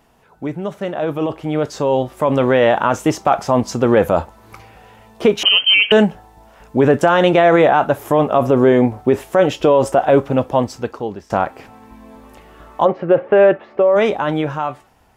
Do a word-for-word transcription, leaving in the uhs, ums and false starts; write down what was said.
with nothing overlooking you at all from the rear as this backs onto the river. Kitchen with a dining area at the front of the room with French doors that open up onto the cul-de-sac. Onto the third story, and you have